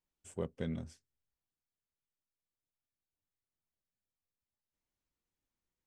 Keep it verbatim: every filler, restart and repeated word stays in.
Fue apenas.